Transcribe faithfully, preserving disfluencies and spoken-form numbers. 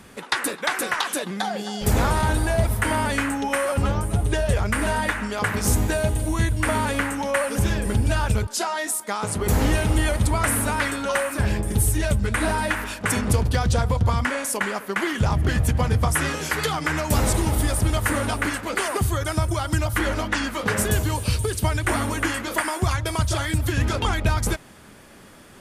Me I left my own. Day and night me have to step with my own. Me not no choice, cause we be near to asylum. It saved me life. Tint up can't drive up on me, so me have to wheel up beat it on if I see. Come me no watch school face, me no afraid of people. No afraid of no boy, me no fear no evil. See if you bitch on the boy with eagle. From a wild them a trying vehicle. My dogs